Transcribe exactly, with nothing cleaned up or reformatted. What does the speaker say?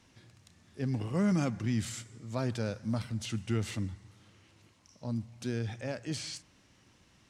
im Römerbrief weitermachen zu dürfen. Und äh, er ist